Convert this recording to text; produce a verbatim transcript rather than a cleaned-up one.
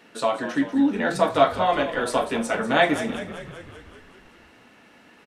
Soccer Tree Pool, Airsoft dot com, and Airsoft Insider Magazine.